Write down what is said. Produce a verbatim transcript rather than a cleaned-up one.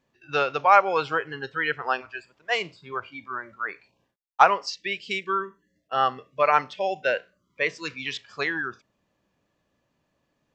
the, the Bible is written into three different languages, but the main two are Hebrew and Greek. I don't speak Hebrew, um, but I'm told that basically if you just clear your